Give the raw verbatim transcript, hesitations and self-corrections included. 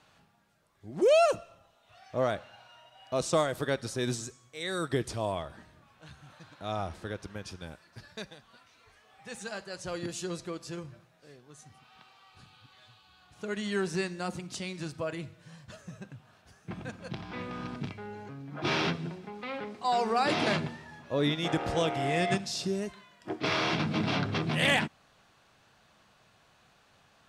Woo! All right. Oh, sorry, I forgot to say this is air guitar. Ah, I forgot to mention that. this, uh, that's how your shows go, too. Hey, listen. thirty years in, nothing changes, buddy. All right, then. Oh, you need to plug in and shit? Yeah!